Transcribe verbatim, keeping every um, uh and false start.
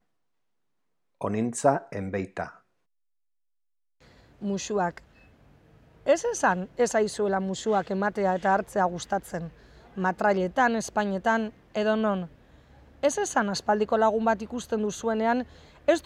Onintza enbeita. Musuak. Ez esan ez aizuela musuak ematea eta hartzea gustatzen. Matrailetan, espainetan, edo non. Ez esan aspaldiko lagun bat ikusten duzuenean, ez